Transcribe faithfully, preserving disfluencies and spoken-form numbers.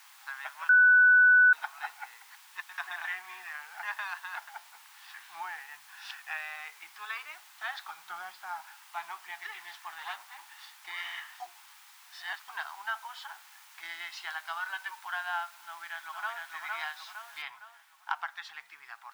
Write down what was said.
Sabemos Muy bien. Eh, ¿Y tú, Leire? ¿Sabes? Con toda esta panoplia que tienes por delante, que seas una, una cosa que si al acabar la temporada no hubieras logrado, te dirías, bien, aparte selectividad, por